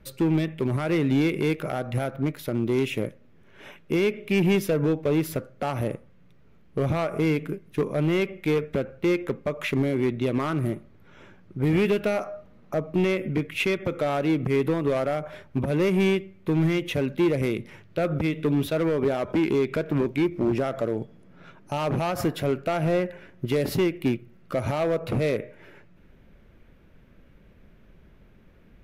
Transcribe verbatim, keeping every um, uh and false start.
वस्तु में तुम्हारे लिए एक आध्यात्मिक संदेश है। एक की ही सर्वोपरि सत्ता है, वह एक जो अनेक के प्रत्येक पक्ष में विद्यमान है। विविधता अपने विक्षेपकारी भेदों द्वारा भले ही तुम्हें छलती रहे, तब भी तुम सर्वव्यापी एकत्व की पूजा करो। आभास छलता है, जैसे कि कहावत है,